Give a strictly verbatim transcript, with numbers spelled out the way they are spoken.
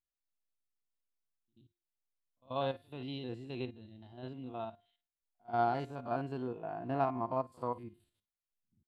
اه يا فيفا دي لذيذة جدا، يعني احنا لازم نبقى، آه، عايز ابقى انزل، آه، نلعب مع بعض سوا فيفا.